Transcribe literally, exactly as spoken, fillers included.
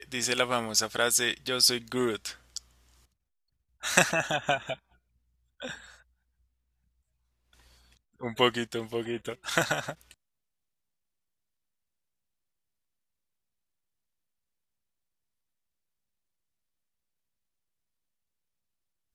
Dice la famosa frase, yo soy Groot. Un poquito, un poquito.